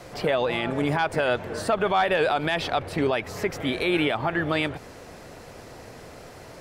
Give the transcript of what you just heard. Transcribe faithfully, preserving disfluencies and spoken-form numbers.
tail end, when you have to subdivide a, a mesh up to like sixty, eighty, a hundred million